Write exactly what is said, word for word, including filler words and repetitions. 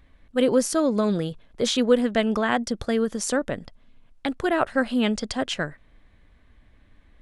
but it was so lonely that she would have been glad to play with a serpent, and put out her hand to touch her.